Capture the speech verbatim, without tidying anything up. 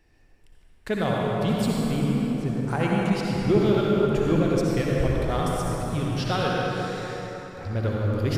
Genau, wie zufrieden sind eigentlich die Hörerinnen und Hörer des Pferdepodcasts mit ihrem Stall? Wir haben ja darüber berichtet,